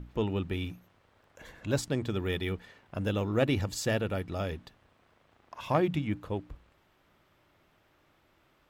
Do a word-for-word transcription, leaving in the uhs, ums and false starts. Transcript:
people will be listening to the radio and they'll already have said it out loud. How do you cope?